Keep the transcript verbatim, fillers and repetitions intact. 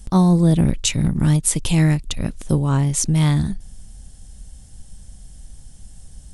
All literature writes a character of the wise man.